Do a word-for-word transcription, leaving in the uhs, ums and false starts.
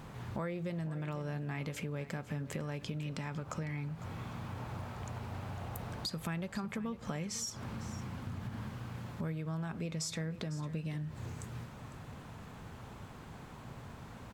or even in the middle of the night if you wake up and feel like you need to have a clearing. So find a comfortable place where you will not be disturbed, and we'll begin.